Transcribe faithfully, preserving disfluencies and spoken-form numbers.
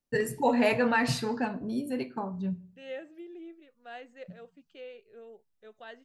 Escorrega, machuca, misericórdia. Deus me livre. Mas eu, eu fiquei, eu, eu quase